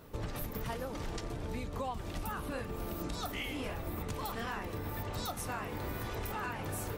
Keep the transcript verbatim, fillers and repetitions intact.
Hallo, willkommen. Fünf, vier, drei, zwei, eins.